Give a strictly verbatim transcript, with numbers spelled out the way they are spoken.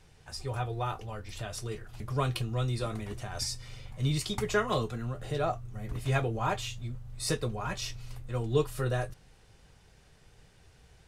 you'll have a lot larger tasks later. The grunt can run these automated tasks, and you just keep your terminal open and hit up, right? If you have a watch, you set the watch, it'll look for that